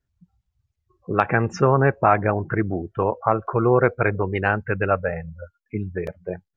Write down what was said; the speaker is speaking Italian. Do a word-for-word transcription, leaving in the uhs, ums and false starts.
La canzone paga un tributo al colore predominante della band, il verde.